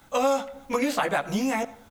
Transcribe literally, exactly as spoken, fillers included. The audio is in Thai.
เออมึงนิสัยแบบนี้ไง